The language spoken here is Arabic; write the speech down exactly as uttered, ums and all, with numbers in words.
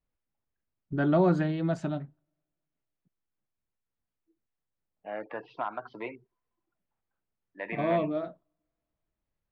ده اللي هو زي ايه مثلا؟ آه، انت تسمع ماكس بين؟ القديم اه منه. بقى.